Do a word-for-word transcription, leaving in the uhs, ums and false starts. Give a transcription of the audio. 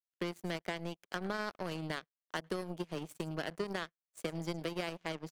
fridge mechanic ꯑꯃ ꯑꯣꯏꯅ ꯑꯗꯣꯝꯒꯤ ꯍꯩꯁꯤꯡꯕ ꯑꯗꯨꯅ ꯁꯦꯝꯖꯤꯟꯕ ꯌꯥꯏ ꯍꯥꯏꯕꯁꯤ